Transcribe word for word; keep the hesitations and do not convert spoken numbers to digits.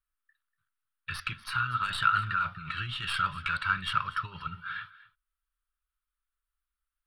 Es gibt zahlreiche Angaben griechischer und lateinischer Autoren,